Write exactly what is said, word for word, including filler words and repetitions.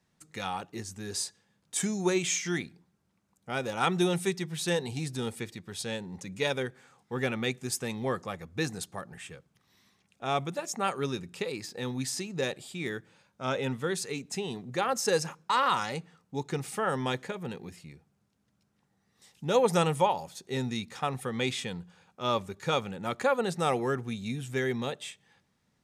God is this two-way street, right? That I'm doing fifty percent and he's doing fifty percent, and together we're going to make this thing work like a business partnership. Uh, but that's not really the case, and we see that here uh, in verse eighteen. God says, I will confirm my covenant with you. Noah's not involved in the confirmation of the covenant. Now, covenant is not a word we use very much.